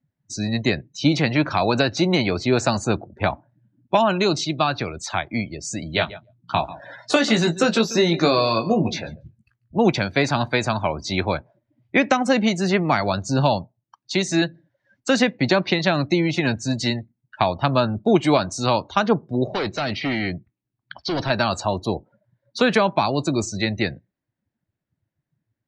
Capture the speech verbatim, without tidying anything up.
时间点提前去卡位在今年有机会上市的股票，包含六七八九的采钰也是一样。好，所以其实这就是一个目前目前非常非常好的机会，因为当这一批资金买完之后，其实这些比较偏向地域性的资金，好，他们布局完之后，他就不会再去做太大的操作，所以就要把握这个时间点。